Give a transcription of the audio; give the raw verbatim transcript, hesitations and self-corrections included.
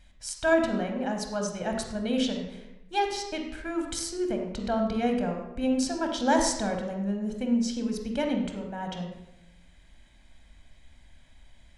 Startling as was the explanation, yet it proved soothing to Don Diego, being so much less startling than the things he was beginning to imagine.